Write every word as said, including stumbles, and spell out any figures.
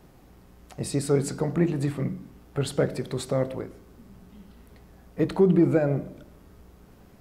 You see, so it's a completely different perspective to start with. It could be then